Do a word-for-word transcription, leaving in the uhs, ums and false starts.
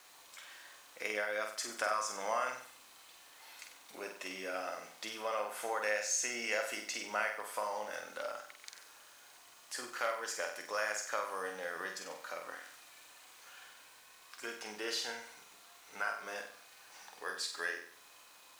A R F two thousand one with the um, D one oh four C F E T microphone and uh, two covers. Got the glass cover and the original cover. Good condition, not mint, works great.